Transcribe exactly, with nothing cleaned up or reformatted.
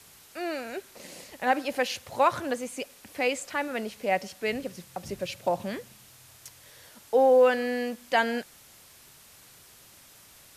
Mm. Dann habe ich ihr versprochen, dass ich sie FaceTime, wenn ich fertig bin. Ich habe sie, hab sie versprochen. Und dann